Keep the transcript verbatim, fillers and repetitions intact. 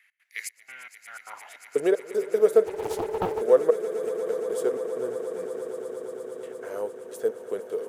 Pues mira, es, es bastante igual. Ah, está en cuento.